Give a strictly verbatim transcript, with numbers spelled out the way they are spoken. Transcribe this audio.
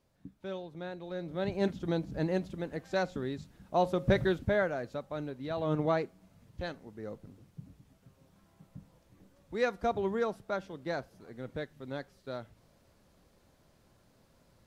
Fiddles, mandolins, many instruments and instrument accessories. Also Picker's Paradise up under the yellow and white tent will be open. We have a couple of real special guests that are going to pick for the next uh,